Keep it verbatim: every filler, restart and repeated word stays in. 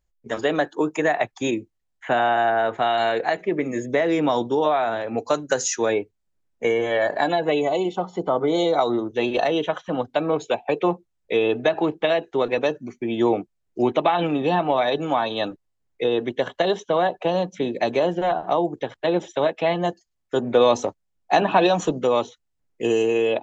انت زي ما تقول كده اكيد. ف... فالاكل بالنسبه لي موضوع مقدس شويه. إيه، انا زي اي شخص طبيعي او زي اي شخص مهتم بصحته، إيه، باكل ثلاث وجبات في اليوم، وطبعا ليها مواعيد معينه. إيه، بتختلف سواء كانت في الاجازه او بتختلف سواء كانت في الدراسه. انا حاليا في الدراسه. إيه،